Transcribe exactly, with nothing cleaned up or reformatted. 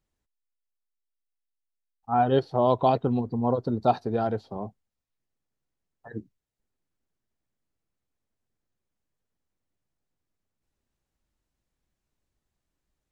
عارفها، اه، قاعة المؤتمرات اللي تحت دي عارفها، اه. حلو.